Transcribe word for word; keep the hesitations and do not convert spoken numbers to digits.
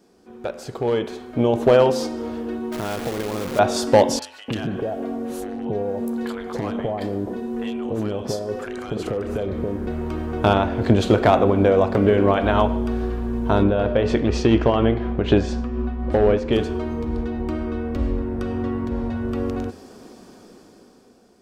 Betws-y-Coed, North Wales, uh, probably one of the best spots you can get for kind of climbing in North Wales, pretty close to everything. Uh, I can just look out the window like I'm doing right now and uh, basically see climbing, which is always good.